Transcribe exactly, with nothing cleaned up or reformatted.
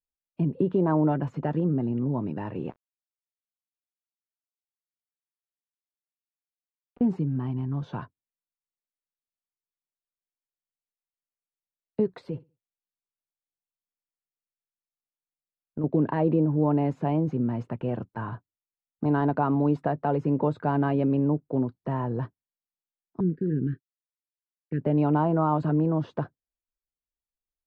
En ikinä unohda sitä rimmelin luomiväriä. Ensimmäinen osa. Yksi. Nukun äidin huoneessa ensimmäistä kertaa. En ainakaan muista, että olisin koskaan aiemmin nukkunut täällä. On kylmä. Käteni on ainoa osa minusta.